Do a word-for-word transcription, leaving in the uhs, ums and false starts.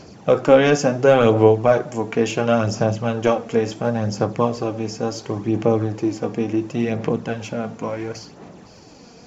A career centre will provide vocational Assessment, job placement and support services to people with disabilities and potential employers.